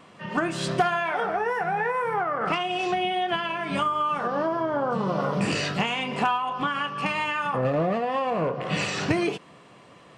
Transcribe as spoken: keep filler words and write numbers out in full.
Rooster came in our yard and caught my cow.